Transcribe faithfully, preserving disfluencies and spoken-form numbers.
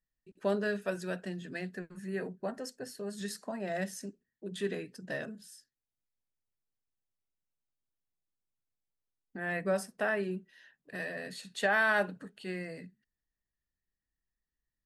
E quando eu fazia o atendimento, eu via o quanto as pessoas desconhecem o direito delas. É, igual você está aí, é, chateado porque